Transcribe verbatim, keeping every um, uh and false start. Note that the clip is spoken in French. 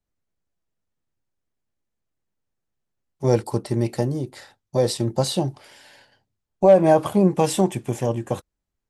Ouais, le côté mécanique. Ouais, c'est une passion. Ouais, mais après une passion, tu peux faire du kart.